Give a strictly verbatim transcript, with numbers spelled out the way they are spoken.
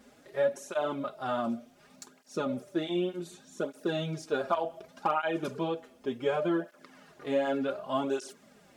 at some um, some themes, some things to help tie the book together. And on this